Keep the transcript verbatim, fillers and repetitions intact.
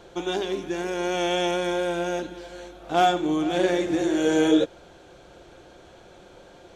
منيدل أمنيدل